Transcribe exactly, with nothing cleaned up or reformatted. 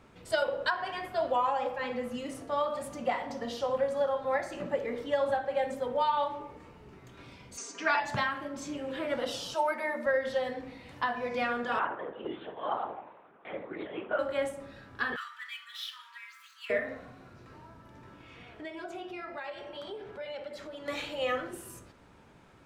So up against the wall I find is useful just to get into the shoulders a little more, so you can put your heels up against the wall, stretch back into kind of a shorter version of your down dog than usual, and really focus on opening the shoulders here. And then you'll take your right knee, bring it between the hands,